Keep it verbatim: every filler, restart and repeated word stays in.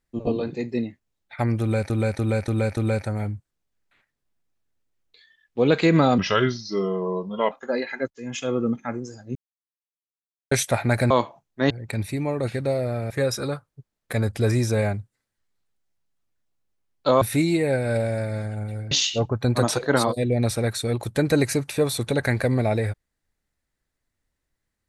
والله انت ايه الدنيا؟ الحمد لله، تله تله تله تله تمام. بقول لك ايه، ما مش عايز آه، نلعب كده اي حاجه تانية شويه بدل ما احنا قاعدين زهقانين. قشطة. احنا كان اه ماشي. كان في مرة كده فيها أسئلة كانت لذيذة يعني. اه في آه، لو ماشي، كنت انت انا تسألني فاكرها. سؤال وانا أسألك سؤال، كنت انت اللي كسبت فيها، بس قلت لك هنكمل عليها.